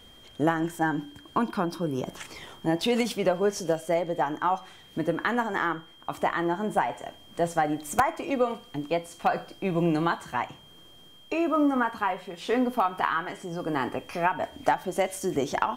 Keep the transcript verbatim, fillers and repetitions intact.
Langsam und kontrolliert. Und natürlich wiederholst du dasselbe dann auch mit dem anderen Arm auf der anderen Seite. Das war die zweite Übung und jetzt folgt Übung Nummer drei. Übung Nummer drei für schön geformte Arme ist die sogenannte Krabbe. Dafür setzt du dich auf